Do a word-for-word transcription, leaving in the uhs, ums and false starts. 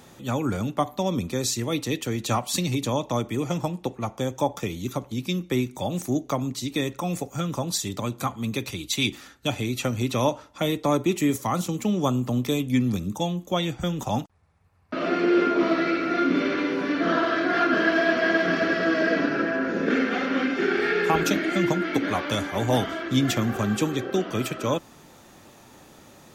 有兩百多名嘅示威者聚集，升起咗代表香港獨立嘅國旗，以及已經被港府禁止嘅光復香港時代革命嘅旗幟，一起唱起咗係代表住反送中運動嘅願榮光歸香港。喊出香港獨立嘅口號，現場群眾亦都舉出咗